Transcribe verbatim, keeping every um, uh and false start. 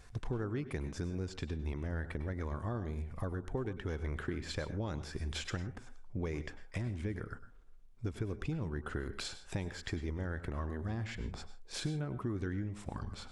The Puerto Ricans enlisted in the American Regular Army are reported to have increased at once in strength, weight, and vigor. The Filipino recruits, thanks to the American Army rations, soon outgrew their uniforms.